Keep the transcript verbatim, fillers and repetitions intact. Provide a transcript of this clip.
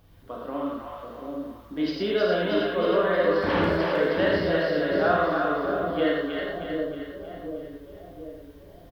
Patrón, vestido de mil colores, de iglesia se le daba